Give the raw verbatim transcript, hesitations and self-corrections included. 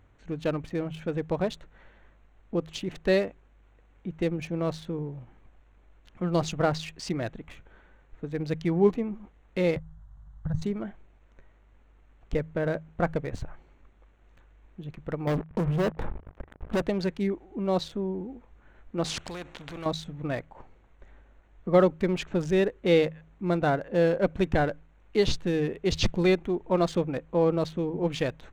já não precisamos fazer para o resto. Outro shift E e temos o nosso, os nossos braços simétricos. Fazemos aqui o último, E para cima, que é para, para a cabeça. Vamos aqui para modo objeto. Já temos aqui o nosso, o nosso esqueleto do nosso boneco. Agora o que temos que fazer é mandar uh, aplicar este, este esqueleto ao nosso, ao nosso objeto.